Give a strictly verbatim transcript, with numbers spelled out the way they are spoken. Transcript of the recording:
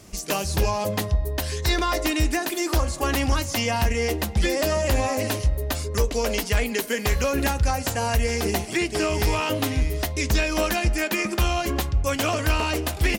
Staswa imagine technicals kwani mwasiare play roko ni ja independent dolda kaisare Vito kwangu ije alright big boy on your right